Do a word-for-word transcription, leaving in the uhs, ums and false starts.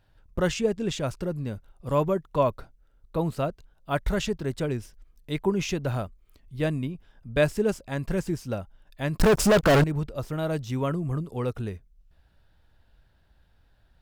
प्रशियातील शास्त्रज्ञ Robert Koch कंसात अठराशे त्रेचाळीस एकोणीसशे दहा यांनी बॅसिलस ॲन्थ्रॅसिसला अँथ्रॅक्सला कारणीभूत असणारा जिवाणू म्हणून ओळखले.